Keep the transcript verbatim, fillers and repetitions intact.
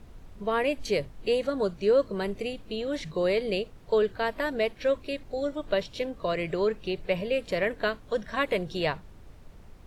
वाणिज्य एवं उद्योग मंत्री पीयूष गोयल ने कोलकाता मेट्रो के पूर्व पश्चिम कॉरिडोर के पहले चरण का उद्घाटन किया।